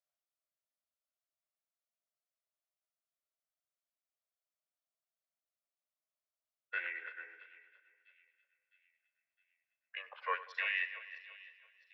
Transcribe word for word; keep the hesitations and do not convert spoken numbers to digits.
Pink Floyd, sí.